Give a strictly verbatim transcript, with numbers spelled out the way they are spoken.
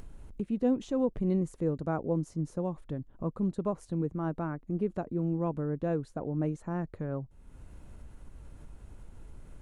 If you don't show up in Innisfield about once in so often, I'll come to Boston with my bag and give that young robber a dose that will make his hair curl.